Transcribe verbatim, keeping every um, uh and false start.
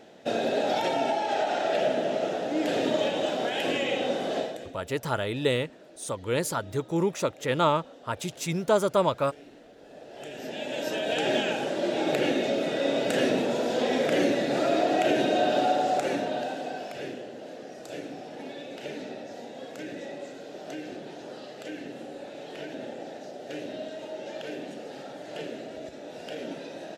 करपाचें थारायिल्लें सगळें साध्य करूंक शकचें ना हाची चिंता जाता म्हाका.